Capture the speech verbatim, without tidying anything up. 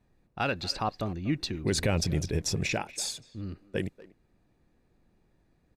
I'd have just hopped on the YouTube. Wisconsin needs to hit some shots. Mm. They need